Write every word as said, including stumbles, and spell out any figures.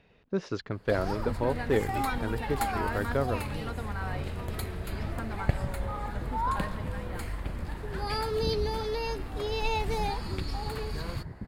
This is confounding the whole theory and the history of our government.